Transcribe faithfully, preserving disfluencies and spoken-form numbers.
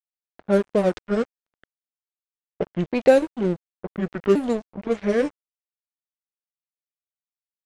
हर part है capital loop. Capital loop जो है